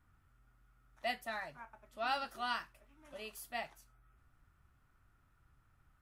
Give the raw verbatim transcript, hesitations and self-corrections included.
Bedtime. twelve o'clock. What do you expect?